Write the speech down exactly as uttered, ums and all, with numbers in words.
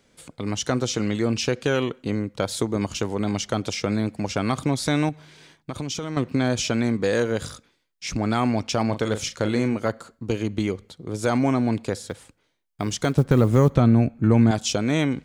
על משכנתה של מיליון שקל, אם תעשו במחשבוני משכנתה שונים כמו שאנחנו עשינו, אנחנו נשלם על פני השנים בערך שמונה מאות עד תשע מאות אלף שקלים רק בריביות, וזה המון המון כסף. המשכנתה תלווה אותנו לא מעט שנים,